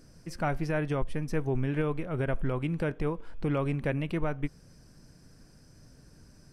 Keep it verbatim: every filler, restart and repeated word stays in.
इस काफ़ी सारे जो ऑप्शन है वो मिल रहे होंगे। अगर आप लॉगिन करते हो तो लॉगिन करने के बाद भी